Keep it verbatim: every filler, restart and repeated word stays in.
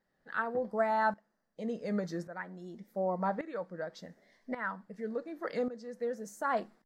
I will grab any images that I need for my video production. Now, if you're looking for images, there's a site